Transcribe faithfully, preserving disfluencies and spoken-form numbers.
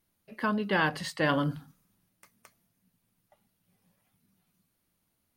Trije kandidaten stellen.